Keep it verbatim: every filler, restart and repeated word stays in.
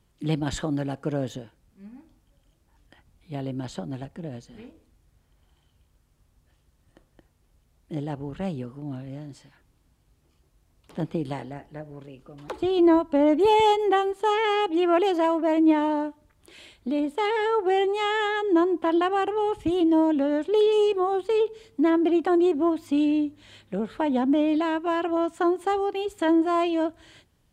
Les maçons de la Creuse. Mmh. Il y a les maçons de la Creuse. Oui. El aburreio, ¿cómo habían sido? Tanti la, la, l'aburri, ¿cómo? Si no peut bien danser, vivo les auvergnats. Les auvergnats n'entendent la barbe fino, los limousines n'abritent des boussy. Los foyamés la barbe sans savon ni sans aïe.